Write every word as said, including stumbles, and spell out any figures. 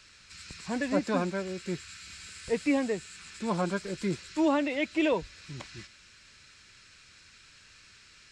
one eighty. one eighty. eighty, one hundred. two eighty. two hundred, एक kilo.